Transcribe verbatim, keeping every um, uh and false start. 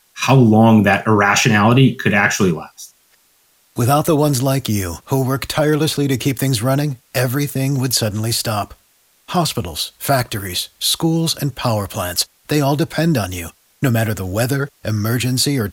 how long that irrationality could actually last. Without the ones like you, who work tirelessly to keep things running, everything would suddenly stop. Hospitals, factories, schools, and power plants, they all depend on you. No matter the weather, emergency, or